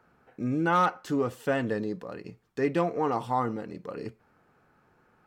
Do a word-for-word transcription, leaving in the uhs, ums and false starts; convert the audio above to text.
not to offend anybody. They don't want to harm anybody.